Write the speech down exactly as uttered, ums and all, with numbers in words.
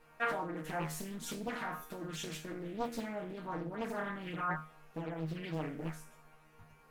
قابل تحسین صعود هفتاد و شش پله‌ای تیم‌ملی والیبال زنان ایران در رنکینگ والیبال است.